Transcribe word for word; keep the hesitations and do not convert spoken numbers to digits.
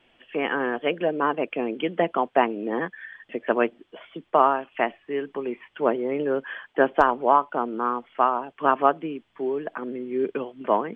C'est un règlement avec un guide d'accompagnement. Fait que ça va être super facile pour les citoyens là, de savoir comment faire pour avoir des poules en milieu urbain.